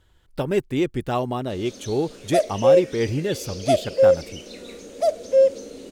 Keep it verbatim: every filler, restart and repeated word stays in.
તમે તે પિતાઓમાંના એક છો જે અમારી પેઢીને સમજી શકતા નથી.